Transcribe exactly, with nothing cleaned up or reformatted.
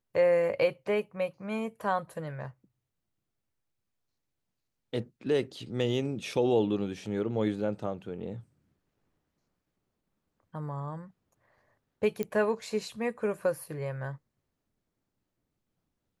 Ee, etli ekmek mi, tantuni mi? Etli ekmeğin şov olduğunu düşünüyorum. O yüzden tantuni. Tamam. Peki tavuk şiş mi, kuru fasulye mi?